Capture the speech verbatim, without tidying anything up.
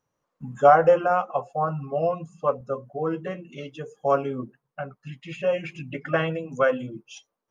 Gardella often mourned for the "golden age of Hollywood" and criticized declining values.